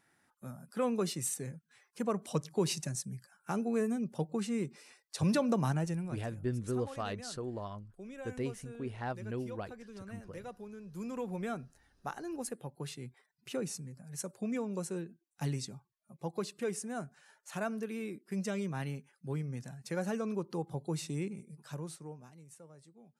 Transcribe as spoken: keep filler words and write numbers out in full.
어, 그런 것이 있어요. 그게 바로 벚꽃이지 않습니까? 한국에는 벚꽃이 점점 더 많아지는 것 같아요. We have been vilified so long that they think we have no right to complain. 내가 보는 눈으로 보면 많은 곳에 벚꽃이 피어 있습니다. 그래서 봄이 온 것을 알리죠. 벚꽃이 피어 있으면 사람들이 굉장히 많이 모입니다. 제가 살던 곳도 벚꽃이 가로수로 많이 있어가지고